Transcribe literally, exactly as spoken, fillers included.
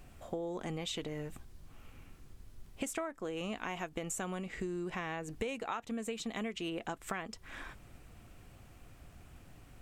whole initiative. Historically, I have been someone who has big optimization energy up front.